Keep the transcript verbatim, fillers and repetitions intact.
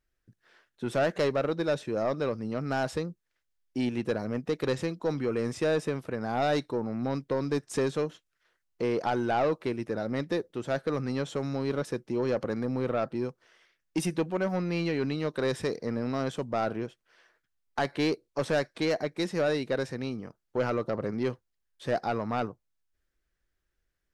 Tú sabes que hay barrios de la ciudad donde los niños nacen y literalmente crecen con violencia desenfrenada y con un montón de excesos eh, al lado que literalmente, tú sabes que los niños son muy receptivos y aprenden muy rápido. Y si tú pones un niño y un niño crece en uno de esos barrios, ¿a qué, o sea, qué, a qué se va a dedicar ese niño? Pues a lo que aprendió, o sea, a lo malo.